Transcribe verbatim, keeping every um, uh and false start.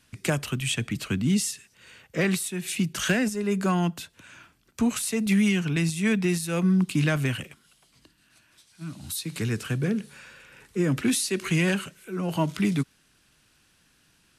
quatre du chapitre dix, elle se fit très élégante pour séduire les yeux des hommes qui la verraient. On sait qu'elle est très belle, et en plus, ses prières l'ont remplie de